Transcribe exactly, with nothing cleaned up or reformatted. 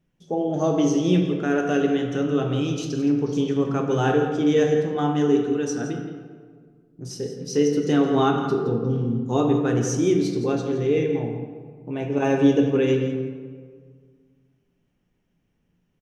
Com um hobbyzinho para o cara estar alimentando a mente, também um pouquinho de vocabulário, eu queria retomar a minha leitura, sabe? Não sei, não sei se tu tem algum hábito, algum hobby parecido, se tu gosta de ler, irmão. Como é que vai a vida por aí?